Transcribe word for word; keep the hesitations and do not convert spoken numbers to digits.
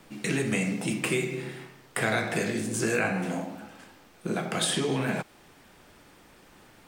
elementi che caratterizzeranno la passione,